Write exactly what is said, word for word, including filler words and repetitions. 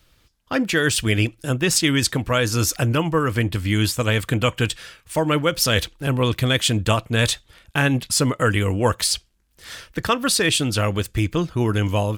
I'm Ger Sweeney, and this series comprises a number of interviews that I have conducted for my website, emerald connection dot net, and some earlier works. The conversations are with people who were involved